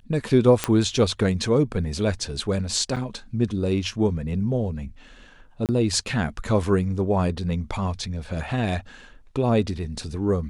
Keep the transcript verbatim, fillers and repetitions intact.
Nekhludov was just going to open his letters when a stout, middle-aged woman in mourning, a lace cap covering the widening parting of her hair, glided into the room.